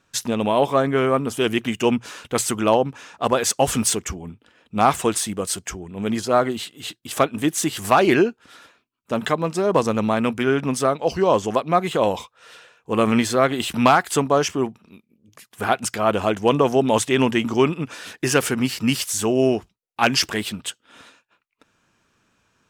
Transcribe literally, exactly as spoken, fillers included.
müssten ja nochmal auch reingehören. Das wäre wirklich dumm, das zu glauben. Aber es offen zu tun, nachvollziehbar zu tun. Und wenn ich sage, ich, ich, ich fand ihn witzig, weil, dann kann man selber seine Meinung bilden und sagen, ach ja, sowas mag ich auch. Oder wenn ich sage, ich mag zum Beispiel, wir hatten es gerade halt, Wonder Woman aus den und den Gründen, ist er für mich nicht so ansprechend.